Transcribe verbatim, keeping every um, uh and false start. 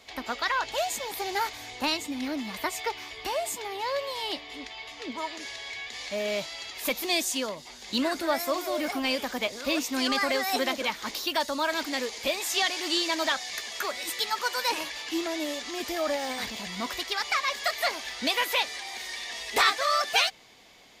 と心を天使にするの。天使のように優しく、天使のように。えー、説明しよう。妹は想像力が豊かで、天使のイメトレをするだけで吐き気が止まらなくなる天使アレルギーなのだ。これ式のことで今に見ておれ。だけど目的はただ一つ。目指せ打倒天